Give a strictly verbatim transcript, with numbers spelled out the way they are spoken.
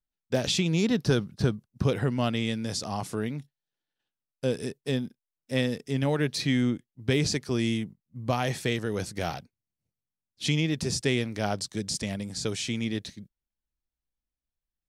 that she needed to to put her money in this offering uh, in, in in order to basically buy favor with God. She needed to stay in God's good standing, so she needed to